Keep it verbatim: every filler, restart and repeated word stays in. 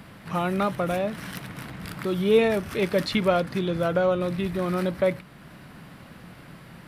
फाड़ना पड़ा है। तो ये एक अच्छी बात थी लज़ाडा वालों की कि उन्होंने पैक